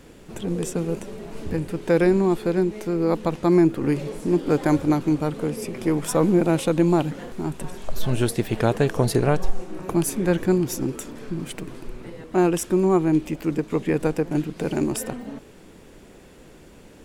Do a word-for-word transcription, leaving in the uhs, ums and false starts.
Trebuie să văd. Pentru terenul aferent apartamentului. Nu plăteam până acum, parcă zic eu, sau nu era așa de mare. Atât. Sunt justificate, considerați? Consider că nu sunt. Nu știu. Mai ales că nu avem titlu de proprietate pentru terenul ăsta.